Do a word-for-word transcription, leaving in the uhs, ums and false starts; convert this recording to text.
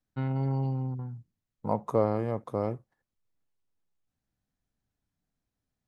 Hum, ok, ok.